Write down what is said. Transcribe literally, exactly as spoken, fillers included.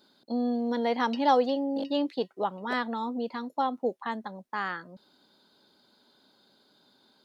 อืม มันเลยทำให้เรายิ่ง ยิ่งผิดหวังมากเนาะ มีทั้งความผูกพันต่าง ๆ